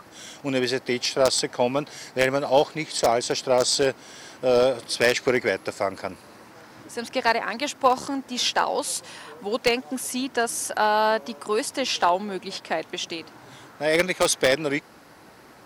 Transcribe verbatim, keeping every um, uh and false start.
Universitätsstraße kommen, weil man auch nicht zur Alserstraße äh, zweispurig weiterfahren kann. Sie haben es gerade angesprochen, die Staus. Wo denken Sie, dass äh, die größte Staumöglichkeit besteht? Na, eigentlich aus beiden Richtungen.